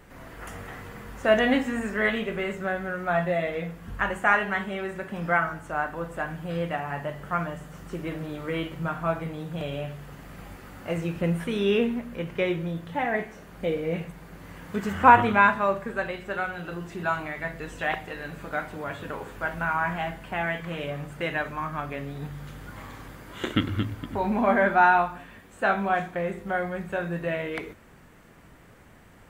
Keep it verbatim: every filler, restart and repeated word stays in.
So I don't know if this is really the best moment of my day. I decided my hair was looking brown, so I bought some hair dye that promised to give me red mahogany hair. As you can see, it gave me carrot hair, which is partly my fault because I left it on a little too long. I got distracted and forgot to wash it off. But now I have carrot hair instead of mahogany. For more of our somewhat best moments of the day.